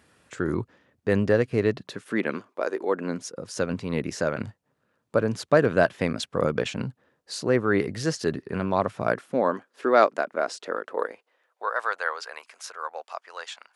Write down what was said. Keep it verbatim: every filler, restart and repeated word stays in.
true, been dedicated to freedom by the Ordinance of seventeen eighty-seven. But in spite of that famous prohibition, slavery existed in a modified form throughout that vast territory, wherever there was any considerable population.